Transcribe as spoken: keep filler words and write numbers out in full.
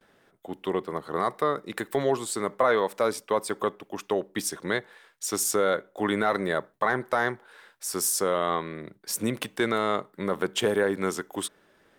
културата на храната и какво може да се направи в тази ситуация, която току-що описахме, с а, кулинарния прайм тайм, с а, снимките на, на вечеря и на закуска.